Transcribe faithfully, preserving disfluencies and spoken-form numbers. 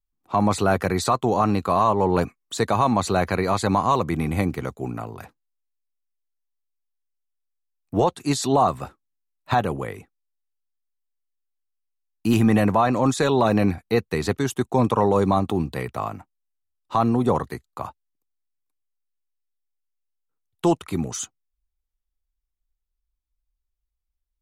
hammaslääkäri Satu Annika Aallolle sekä hammaslääkäriasema Albinin henkilökunnalle. What is love? Hathaway. Ihminen vain on sellainen, ettei se pysty kontrolloimaan tunteitaan. Hannu Jortikka. Tutkimus.